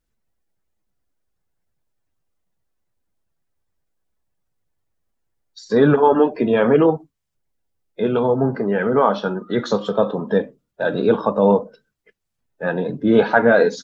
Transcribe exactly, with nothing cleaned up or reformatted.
بس ايه اللي هو ممكن يعمله؟ ايه اللي هو ممكن يعمله عشان يكسب ثقتهم تاني؟ يعني ايه الخطوات؟ يعني دي حاجة